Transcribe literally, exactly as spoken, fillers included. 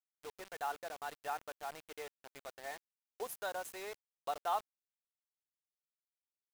जोखिम में डालकर हमारी जान बचाने के लिए प्रतिबद्ध हैं, उस तरह से बर्ताव